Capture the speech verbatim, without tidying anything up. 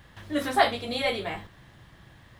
หรือฉันใส่บิกินี่เลยดีไหม